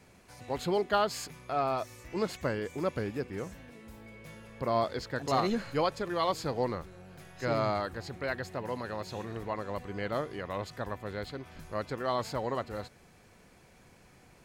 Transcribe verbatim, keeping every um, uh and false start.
En qualsevol cas, uh, una, paella, una paella, tio. Però és que, clar, jo vaig arribar a la segona, que, sí. que sempre hi ha aquesta broma que la segona és més bona que la primera, i ara les que refegeixen, però vaig arribar a la segona, vaig haver